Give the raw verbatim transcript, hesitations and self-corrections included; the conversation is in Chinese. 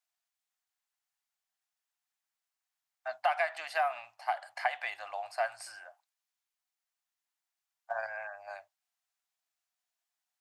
呃，大概就像台台北的龙山寺。嗯嗯